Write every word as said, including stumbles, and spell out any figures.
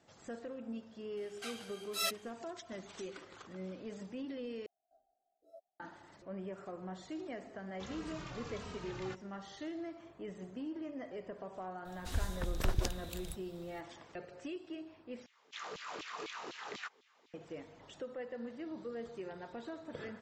Сотрудники службы госбезопасности избили. Он ехал в машине, остановили, вытащили его из машины, избили. Это попало на камеру видеонаблюдения аптеки. И что по этому делу было сделано? Пожалуйста,